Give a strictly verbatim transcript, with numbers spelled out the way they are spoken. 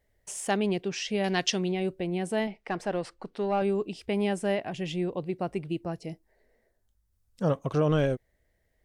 Sami netušia, na čo míňajú peniaze, kam sa rozkutulajú ich peniaze a že žijú od výplaty k výplate. Áno, akože ono je